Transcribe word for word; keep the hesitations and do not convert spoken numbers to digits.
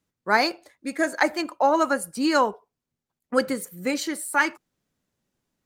right? Because I think all of us deal with this vicious cycle